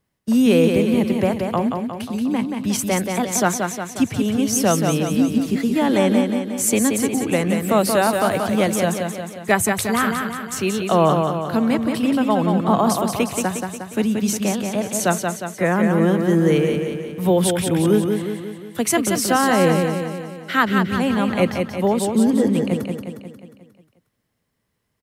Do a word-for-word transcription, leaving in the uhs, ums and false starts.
I øh, den her debat om klimabistand, altså de penge, som øh, vi i de rigere lande sender til u-lande for at sørge for, at de altså gør sig klar til at komme med på klimavognen og også forpligte sig, fordi vi skal altså gøre noget ved øh, vores klode. For eksempel så øh, har vi en plan om, at, at vores udledning af